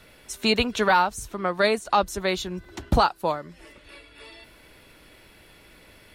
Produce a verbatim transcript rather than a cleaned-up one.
feeding giraffes from a raised observation platform.